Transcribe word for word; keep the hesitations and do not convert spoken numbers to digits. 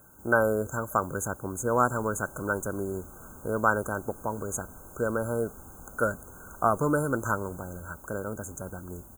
ในทางฝั่งบริษัทผมเชื่อว่าทางบริษัทกำลังจะมีนโยบายในการปกป้องบริษัทเพื่อไม่ให้เกิดเอ่อเพื่อไม่ให้มันพังลงไปนะครับก็เลยต้องตัดสินใจแบบนี้